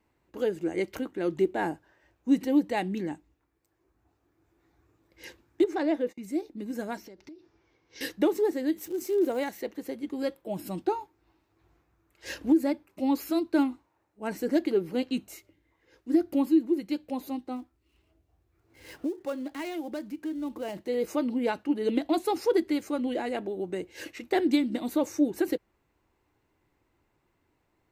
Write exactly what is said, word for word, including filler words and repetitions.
preuves là, les trucs là au départ, vous étiez, vous étiez amis là. Il fallait refuser, mais vous avez accepté. Donc si vous, si vous avez accepté, ça veut dire que vous êtes consentant. Vous êtes consentant. Voilà, c'est ça qui est le vrai hit. Vous êtes consentant, vous étiez consentant. Vous prenez, Aya Robert dit que non, un téléphone où il y a tout dedans. Mais on s'en fout des téléphones où il y a Aya Robert. Je t'aime bien, mais on s'en fout. Ça, c'est